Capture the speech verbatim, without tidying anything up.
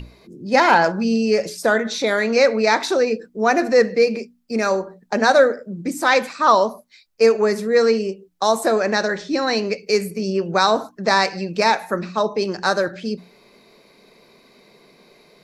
yeah, we started sharing it. We actually, one of the big, you know, another, besides health, it was really also another healing is the wealth that you get from helping other people.